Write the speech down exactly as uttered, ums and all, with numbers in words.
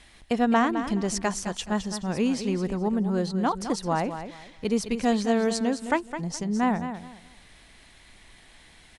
If a man can discuss such matters more easily with a woman who is not his wife, it is because there is no frankness in marriage.